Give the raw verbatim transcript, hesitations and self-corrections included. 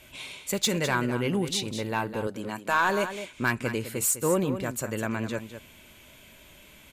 Si accenderanno le luci dell'albero di Natale, ma anche dei festoni in Piazza della Mangiatura.